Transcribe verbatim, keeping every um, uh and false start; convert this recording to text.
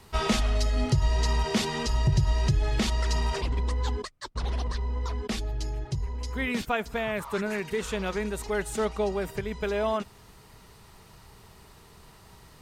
Greetings, Fight fans, to another edition of In the Squared Circle with Felipe Leon.